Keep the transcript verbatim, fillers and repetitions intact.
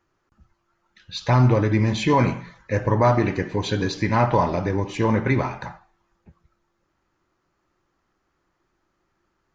Stando alle dimensioni, è probabile che fosse destinato alla devozione privata.